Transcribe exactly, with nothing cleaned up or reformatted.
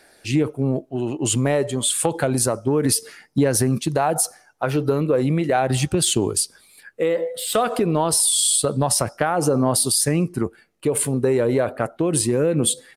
dia com os médiuns focalizadores e as entidades, ajudando aí milhares de pessoas. É, só que nós, nossa casa, nosso centro, que eu fundei aí há quatorze anos,